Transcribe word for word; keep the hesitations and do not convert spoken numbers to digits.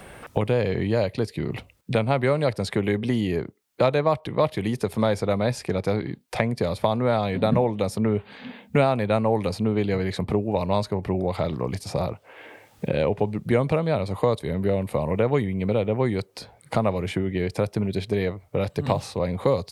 Och det är ju jäkligt kul. Den här björnjakten skulle ju bli... Ja, det vart, vart ju lite för mig så där med Eskil att jag tänkte att fan, nu är han ju den åldern så nu, nu är han i den åldern så nu vill jag liksom prova och han ska få prova själv och lite så här. Eh, och på björnpremiären så sköt vi en björn för honom och det var ju inget med det. Det var ju ett, kan det vara tjugo till trettio minuters drev rätt i pass och en sköt.